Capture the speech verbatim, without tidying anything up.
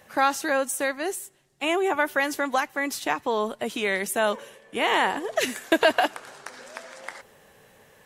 Crossroads service, and we have our friends from Blackburns Chapel here. So, yeah.